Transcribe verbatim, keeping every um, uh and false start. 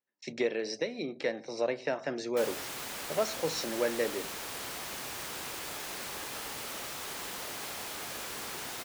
Tgerrez dayen kan teẓrigt-a tamezwarut, ɣas xuṣṣen wallalen.